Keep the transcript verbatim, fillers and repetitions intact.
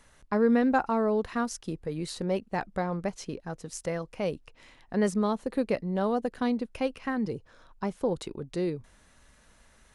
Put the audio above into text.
I remember our old housekeeper used to make that Brown Betty out of stale cake, and as Martha could get no other kind of cake handy, I thought it would do.